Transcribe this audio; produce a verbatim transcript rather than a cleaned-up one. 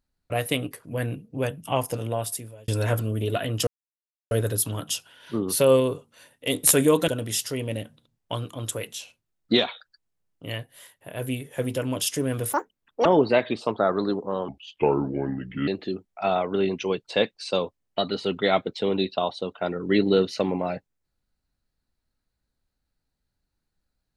But I think when when after the last two versions, I haven't really like enjoyed that as much. Mm. So it, so you're going to be streaming it on, on Twitch? Yeah. Yeah. Have you have you done much streaming before? No, it was actually something I really um started wanting to get into. I uh, really enjoyed tech, so I thought this was a great opportunity to also kind of relive some of my